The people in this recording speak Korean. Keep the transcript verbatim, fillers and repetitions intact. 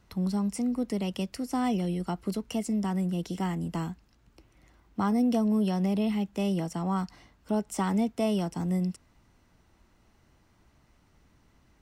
동성 친구들에게 투자할 여유가 부족해진다는 얘기가 아니다. 많은 경우 연애를 할 때의 여자와 그렇지 않을 때의 여자는